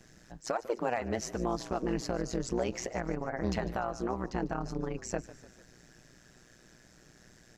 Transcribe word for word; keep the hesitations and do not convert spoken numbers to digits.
So I think what I miss the most about Minnesota is there's lakes everywhere, mm-hmm. ten thousand, over ten thousand lakes.